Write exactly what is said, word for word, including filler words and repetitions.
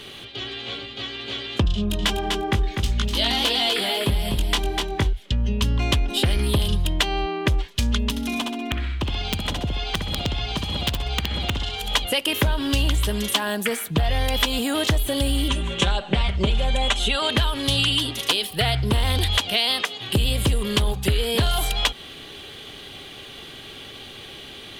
Yeah, yeah, yeah, yeah. Shen Yang. Take it from me, sometimes it's better if you just leave. Drop that nigga that you don't need. If that man can't give you no peace. No.